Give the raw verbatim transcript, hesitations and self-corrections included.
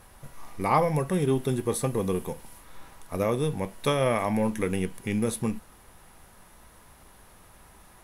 லாபம் மட்டும் இருபத்தஞ்சி பர்சன்ட் வந்திருக்கும். அதாவது மொத்த அமௌண்ட்டில் நீங்கள் இன்வெஸ்ட்மெண்ட்